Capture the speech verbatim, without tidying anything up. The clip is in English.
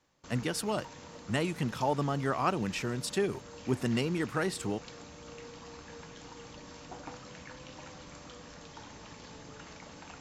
And guess what? Now you can call them on your auto insurance too with the Name Your Price tool.